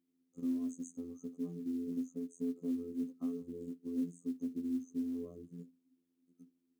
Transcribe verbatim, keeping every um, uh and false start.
Нова система Шотландії лишається окремою від Англії у інсультабілічній Голландії.